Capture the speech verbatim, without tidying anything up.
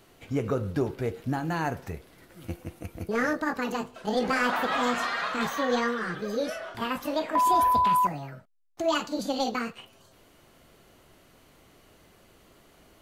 Jego dupy na narty. No popatrz, jak rybacy też kasują, o widzisz? Teraz człowieku wszyscy kasują. Tu jakiś rybak